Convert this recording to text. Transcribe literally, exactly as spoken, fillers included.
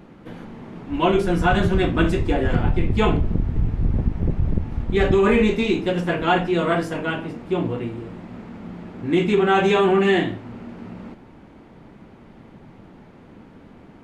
मौलिक संसाधन से उन्हें वंचित किया जा रहा है। आखिर क्यों? यह दोहरी नीति केंद्र सरकार की और राज्य सरकार की क्यों हो रही है? नीति बना दिया उन्होंने